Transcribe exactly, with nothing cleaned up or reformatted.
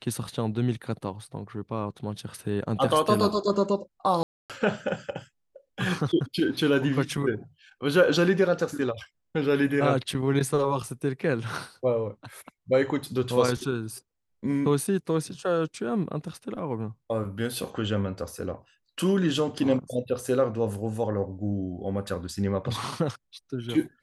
qui est sorti en deux mille quatorze. Donc, je vais pas te mentir, c'est Attends, attends, attends, Interstellar. attends, attends, attends. Ah, tu, tu- tu l'as dit Pourquoi vite tu veux... fait. J'a- J'allais dire Interstellar. J'allais dire Ah, tu Interstellar. voulais savoir c'était lequel? Ouais, ouais. Bah écoute, de toute Ouais, façon, je- hmm, toi aussi, toi aussi tu, as- tu aimes Interstellar ou bien? ah, bien sûr que j'aime Interstellar. Tous les gens qui n'aiment Ouais, pas Interstellar doivent revoir leur goût en matière de cinéma parce que je te jure. tu,